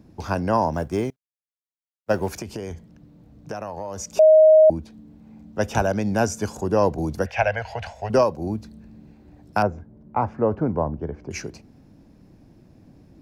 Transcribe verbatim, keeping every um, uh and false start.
یوحنا آمده و گفته که در آغاز بود و کلمه نزد خدا بود و کلمه خود خدا بود، از افلاطون وام گرفته شدیم.